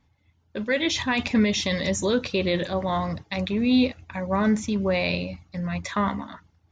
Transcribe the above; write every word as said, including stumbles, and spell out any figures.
The British High Commission is located along Aguiyi-Ironsi Way in Maitama.